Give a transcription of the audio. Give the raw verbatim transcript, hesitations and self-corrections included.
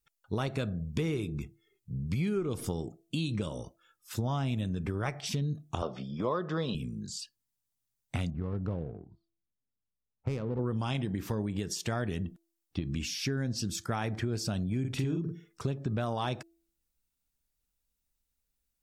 like a big, beautiful eagle flying in the direction of your dreams and your goals. Hey, a little reminder before we get started to be sure and subscribe to us on YouTube. Click the bell icon.